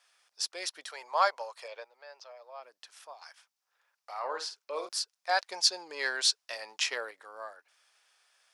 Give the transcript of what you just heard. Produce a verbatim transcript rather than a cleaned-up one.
The space between my bulkhead and the men's I allotted to five. Bowers, Oates, Atkinson, Mears, and Cherry Garrard.